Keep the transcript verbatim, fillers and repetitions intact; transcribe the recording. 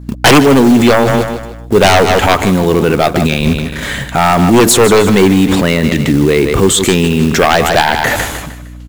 I didn't want to leave y'all without talking a little bit about the game. Um, we had sort of maybe planned to do a post-game drive-back